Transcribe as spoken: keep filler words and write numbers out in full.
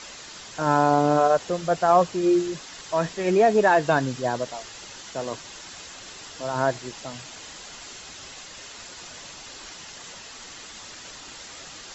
आ, तुम बताओ कि ऑस्ट्रेलिया की राजधानी क्या है, बताओ। चलो, थोड़ा हार्ड पूछता हूँ।